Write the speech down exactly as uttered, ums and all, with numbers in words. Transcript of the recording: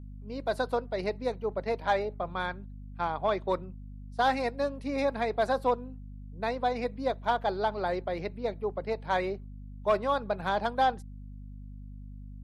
มีประชาชนไปเฮ็ดเวียกอยู่ประเทศไทยประมาณห้าร้อยคนสาเหตุหนึ่งที่เฮ็ดให้ประชาชนในวัยเฮ็ดเวียกพากันลังไหลไปเฮ็ดเวียกอยู่ประเทศไทยก็ย้อนปัญหาทางด้าน